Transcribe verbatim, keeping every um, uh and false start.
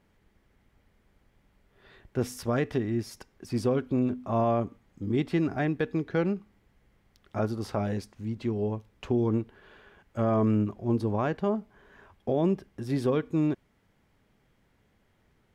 Das zweite ist, Sie sollten äh, Medien einbetten können, also das heißt Video, Ton ähm, und so weiter. Und Sie sollten